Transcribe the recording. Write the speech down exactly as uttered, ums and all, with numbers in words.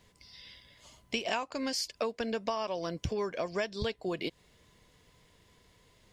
The alchemist opened a bottle and poured a red liquid in.